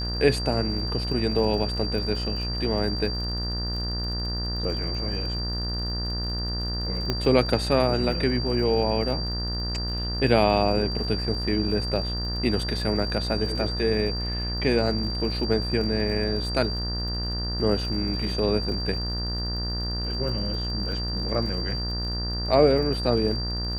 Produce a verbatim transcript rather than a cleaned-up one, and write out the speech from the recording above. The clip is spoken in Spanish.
están construyendo bastantes de esos últimamente. O sea, yo no sabía eso. Bueno, de hecho, la casa en la que vivo yo ahora era de protección civil de estas. Y no es que sea una casa de estas que, que dan con subvenciones tal. No, es un piso decente. ¿Es bueno? ¿Es, es grande o qué? A ver, no está bien.